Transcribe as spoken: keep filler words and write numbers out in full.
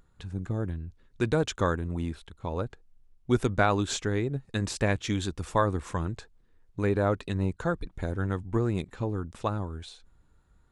to the garden, the Dutch garden we used to call it, with a balustrade and statues at the farther front, laid out in a carpet pattern of brilliant colored flowers.